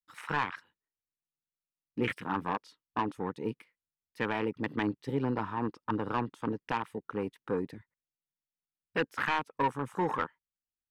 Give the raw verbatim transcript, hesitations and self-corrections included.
vragen. Ligt eraan wat, antwoord ik, terwijl ik met mijn trillende hand aan de rand van het tafelkleed peuter. Het gaat over vroeger.